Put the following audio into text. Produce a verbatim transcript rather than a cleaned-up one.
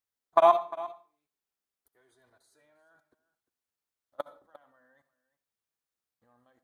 Pop, pop goes in the center of the primary. You want to make